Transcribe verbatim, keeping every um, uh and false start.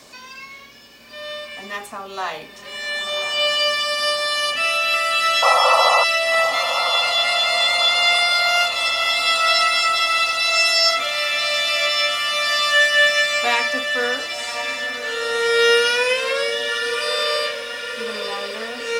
And that's how light. Back to first. Even lighter.